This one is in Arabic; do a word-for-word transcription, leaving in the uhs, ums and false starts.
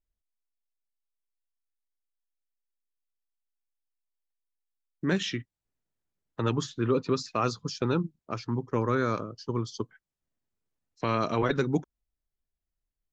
ماشي. انا بص دلوقتي بس عايز اخش انام عشان بكره ورايا شغل الصبح، فاوعدك بكره